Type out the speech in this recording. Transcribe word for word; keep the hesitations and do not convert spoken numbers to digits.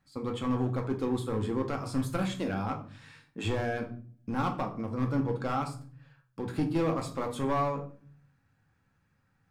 jsem začal novou kapitolu svého života a jsem strašně rád, že nápad na tenhle ten podcast podchytil a zpracoval